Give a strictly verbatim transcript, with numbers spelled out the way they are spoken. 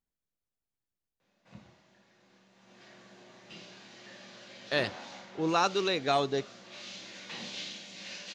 É, o lado legal da